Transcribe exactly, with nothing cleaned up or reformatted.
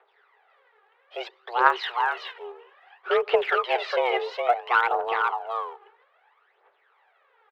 He's blasphemous. Who can forgive sins but God alone?